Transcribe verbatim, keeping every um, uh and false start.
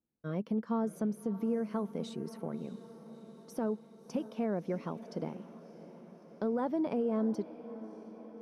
I can cause some severe health issues for you. So, take care of your health today. eleven a m to